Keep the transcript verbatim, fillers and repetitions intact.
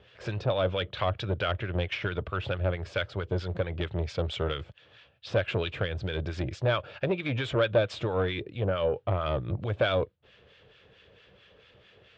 until I've like talked to the doctor to make sure the person I'm having sex with isn't going to give me some sort of sexually transmitted disease. Now, I think if you just read that story, you know, um, without